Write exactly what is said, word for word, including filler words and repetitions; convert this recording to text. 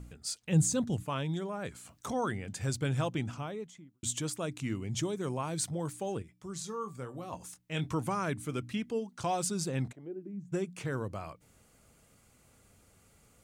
and simplifying your life. Corient has been helping high achievers just like you enjoy their lives more fully, preserve their wealth, and provide for the people, causes, and communities they care about.